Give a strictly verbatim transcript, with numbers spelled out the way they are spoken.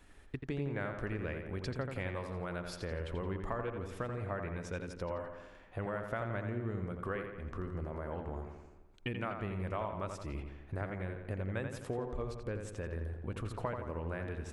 It being now pretty late, we took our candles and went upstairs, where we parted with friendly heartiness at his door, and where I found my new room a great improvement on my old one. It not being at all musty, and having a, an immense four-post bedstead in it, which was quite a little landed estate.